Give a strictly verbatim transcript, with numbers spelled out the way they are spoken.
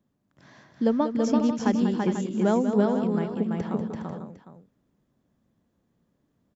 Lemak cili padi is well known in my hometown.